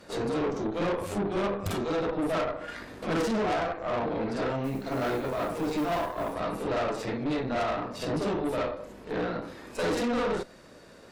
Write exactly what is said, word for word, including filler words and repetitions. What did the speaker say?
前奏主歌、副歌、主歌的部分。那么接下来啊，我们将看到一个反复信号啊，反复到前面的前奏部分。嗯，在前奏的